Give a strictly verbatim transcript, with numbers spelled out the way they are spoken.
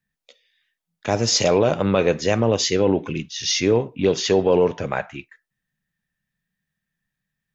Cada cel·la emmagatzema la seva localització i el seu valor temàtic.